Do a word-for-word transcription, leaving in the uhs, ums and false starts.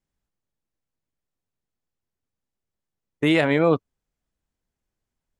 Sí, a mí me, gust-